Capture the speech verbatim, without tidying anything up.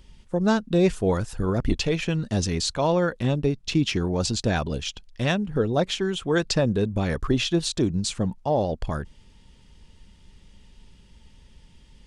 From that day forth, her reputation as a scholar and a teacher was established, and her lectures were attended by appreciative students from all parts.